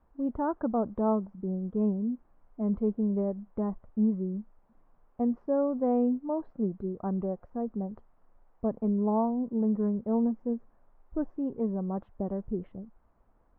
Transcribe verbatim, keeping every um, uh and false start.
We talk about dogs being game and taking their death easy, and so they mostly do under excitement, but in long, lingering illnesses, Pussy is a much better patient.